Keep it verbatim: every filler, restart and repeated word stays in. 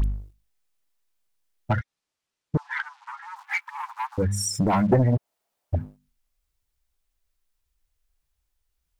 بس ده عندنا هنا.